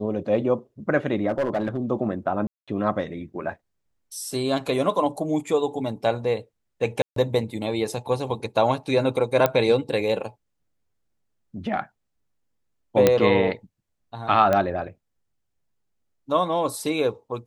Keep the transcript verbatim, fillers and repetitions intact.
Sobre Entonces yo preferiría colocarles un documental antes que una película. Sí, aunque yo no conozco mucho documental de, de del veintinueve y esas cosas porque estábamos estudiando, creo que era periodo entre guerras. Ya, porque... Pero, ajá. Ah, dale, dale. No, no, sigue, porque